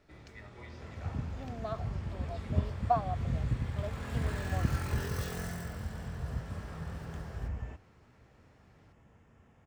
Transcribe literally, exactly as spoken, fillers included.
И нахуй дура, заебала, блядь. Половину не может включить.